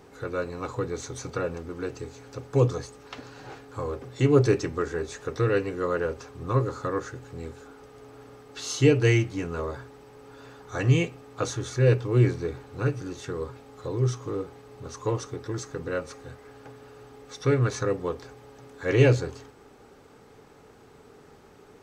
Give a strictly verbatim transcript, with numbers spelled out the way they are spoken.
когда они находятся в центральной библиотеке. Это подлость. Вот. И вот эти бжечи, которые они говорят, много хороших книг. Все до единого. Они осуществляют выезды, знаете для чего? Калужскую, Московскую, Тульскую, Брянскую. Стоимость работы. Резать.